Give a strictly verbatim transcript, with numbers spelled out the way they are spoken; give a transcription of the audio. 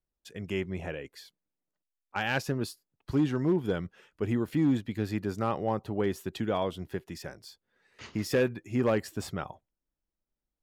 and gave me headaches. I asked him to please remove them, but he refused because he does not want to waste the two dollars and fifty cents. He said he likes the smell.